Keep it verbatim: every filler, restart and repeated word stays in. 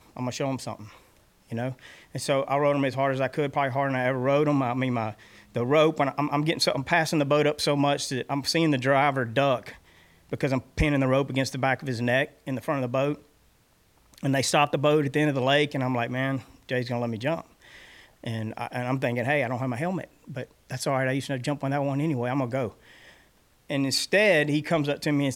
I'm going to show them something, you know. And so I rode them as hard as I could, probably harder than I ever rode them. I mean, my the rope, when I'm, I'm getting so, I'm passing the boat up so much that I'm seeing the driver duck because I'm pinning the rope against the back of his neck in the front of the boat. And they stopped the boat at the end of the lake, and I'm like, man, Jay's going to let me jump. And, I, and I'm thinking, hey, I don't have my helmet, but that's all right. I used to jump on that one anyway. I'm going to go. And instead, he comes up to me and